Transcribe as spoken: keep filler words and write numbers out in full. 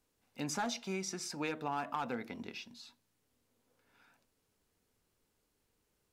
In such cases, we apply other conditions.